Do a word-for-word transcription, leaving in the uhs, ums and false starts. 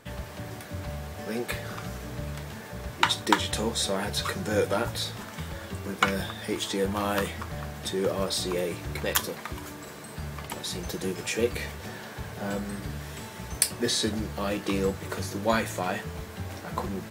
link. It's digital, so I had to convert that with a H D M I to R C A connector. That seemed to do the trick. Um, this isn't ideal because the Wi-Fi, I couldn't